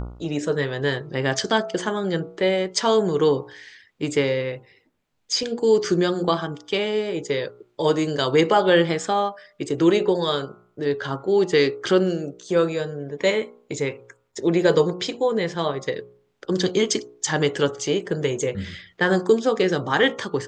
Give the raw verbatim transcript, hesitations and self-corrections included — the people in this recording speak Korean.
일이 있었냐면은 내가 초등학교 삼 학년 때 처음으로 이제 친구 두 명과 함께 이제 어딘가 외박을 해서 이제 놀이공원을 가고 이제 그런 기억이었는데 이제 우리가 너무 피곤해서 이제 엄청 일찍 잠에 들었지. 근데 이제 음. 나는 꿈속에서 말을 타고 있었어.